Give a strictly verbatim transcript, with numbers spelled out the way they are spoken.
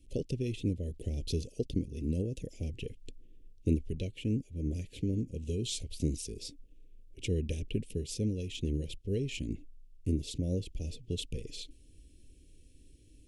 Cultivation of our crops is ultimately no other object than the production of a maximum of those substances which are adapted for assimilation and respiration in the smallest possible space.